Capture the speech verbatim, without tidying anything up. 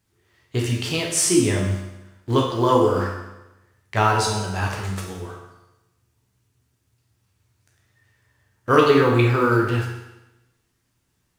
If you can't see him, look lower. God is on the bathroom floor. Earlier we heard